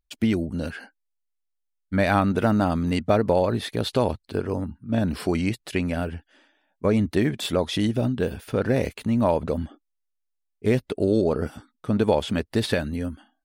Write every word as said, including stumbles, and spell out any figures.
spioner, med andra namn i barbariska stater och människoyttringar, var inte utslagsgivande för räkning av dem. Ett år kunde vara som ett decennium,